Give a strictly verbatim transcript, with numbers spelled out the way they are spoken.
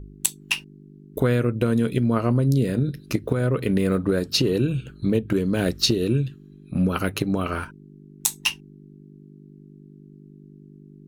Kwero donyo i mwaka manyien ki kwero i nino dwe achiel me dwe me achiel mwaka ki mwaka.